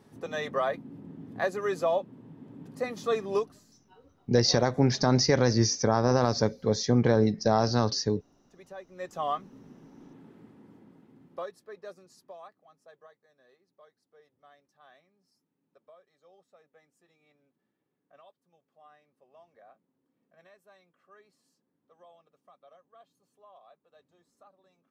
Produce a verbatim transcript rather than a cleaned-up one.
the knee brake. As a result, potentially looks deixarà constància registrada de les actuacions realitzades al seu to be taking their time. Boat speed doesn't spike once they break their knees. Boat speed maintains. The boat is also been sitting in an optimal plane for longer. And then as they increase the roll into the front, they don't rush the slide, but they do subtly increase